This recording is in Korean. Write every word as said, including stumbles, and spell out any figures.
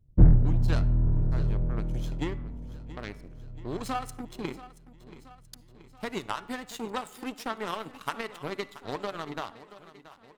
문자 불러주시길 바라겠습니다. 오사삼칠 테디, 남편의 친구가 술이 취하면 밤에 저에게 전화를 합니다.